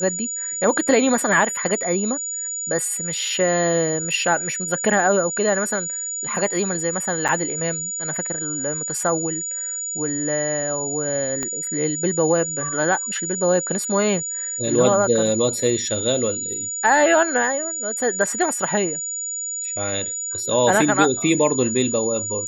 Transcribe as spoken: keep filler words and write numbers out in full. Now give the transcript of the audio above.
الحاجات دي. يعني ممكن تلاقيني مثلا عارف حاجات قديمه، بس مش مش مش متذكرها قوي او كده. يعني مثلا الحاجات القديمه اللي زي مثلا لعادل امام، انا فاكر المتسول وال والبيه بواب. لا لا، مش البيه بواب، كان اسمه ايه؟ اللي هو بقى الواد كان، الواد سيد الشغال ولا ايه؟ ايوه ايوه، بس دي مسرحيه. مش عارف، بس اه انا في كان البي... في برضه البيه البواب برضه.